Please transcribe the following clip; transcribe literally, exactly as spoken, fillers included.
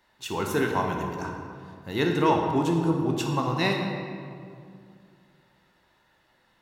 같이 월세를 더하면 됩니다. 예를 들어 보증금 오천만 원에